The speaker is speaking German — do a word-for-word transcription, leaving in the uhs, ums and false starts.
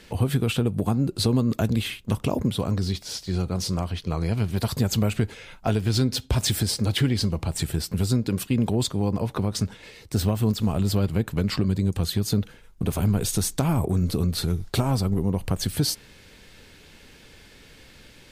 häufiger stelle, woran soll man eigentlich noch glauben, so angesichts dieser ganzen Nachrichtenlage? Ja, wir, wir dachten ja zum Beispiel alle, wir sind Pazifisten. Natürlich sind wir Pazifisten. Wir sind im Frieden groß geworden, aufgewachsen. Das war für uns immer alles weit weg, wenn schlimme Dinge passiert sind. Und auf einmal ist das da. Und, und klar sagen wir immer noch Pazifisten.